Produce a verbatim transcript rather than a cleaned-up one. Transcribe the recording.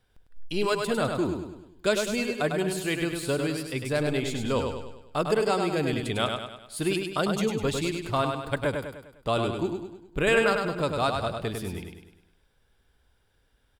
ఈ మధ్య నాకు కశ్మీర్ అడ్మినిస్ట్రేటివ్ సర్వీస్ ఎగ్జామినేషన్లో అగ్రగామిగా నిలిచిన శ్రీ అంజుమ్ బషీర్ ఖాన్ ఖట్టక్ తాలూకు ప్రేరణాత్మక గాథ తెలిసింది.